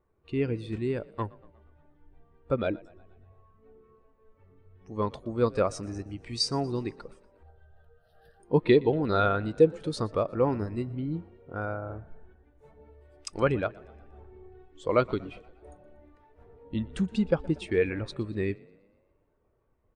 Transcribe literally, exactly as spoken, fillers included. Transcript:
Ok, réduisez-les à un. Pas mal. Vous pouvez en trouver en terrassant des ennemis puissants ou dans des coffres. Ok, bon, on a un item plutôt sympa. Là, on a un ennemi. Euh... On va aller là. Sur l'inconnu. Une toupie perpétuelle. Lorsque vous n'avez